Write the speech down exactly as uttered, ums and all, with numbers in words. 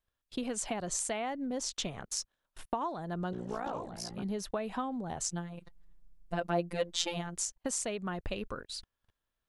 He has had a sad mischance, fallen among rogues in his way home last night, but by good chance has saved my papers.